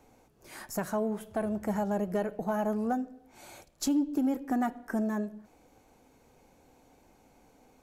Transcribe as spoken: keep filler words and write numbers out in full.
Саха устарын кыхаларыгар уарылын, чиң темир кынак кынан